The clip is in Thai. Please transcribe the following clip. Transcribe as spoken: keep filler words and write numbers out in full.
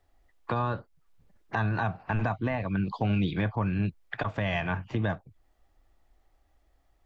ก็อันอับอันดับแรกอะมันคงหนีไม่พ้นกาแฟเนอะที่แบบ